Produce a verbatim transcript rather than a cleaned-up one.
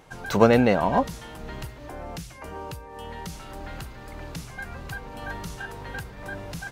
두 번 했네요.